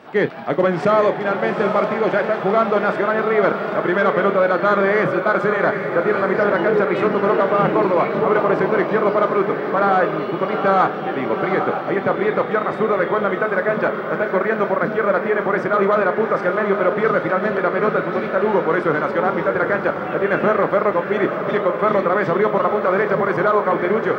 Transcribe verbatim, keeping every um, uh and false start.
Ha comenzado finalmente el partido, ya están jugando Nacional y River. La primera pelota de la tarde es Tarcelera, ya tiene la mitad de la cancha, Risotto coloca para Córdoba, abre por el sector izquierdo para Bruto, para el futbolista, digo, Prieto, ahí está Prieto, pierna zurda, dejó en la mitad de la cancha, la están corriendo por la izquierda, la tiene por ese lado y va de la punta hacia el medio, pero pierde finalmente la pelota el futbolista Lugo, por eso es de Nacional, mitad de la cancha, la tiene Ferro, Ferro con Piri, Piri con Ferro otra vez, abrió por la punta derecha por ese lado, Cauteruccio,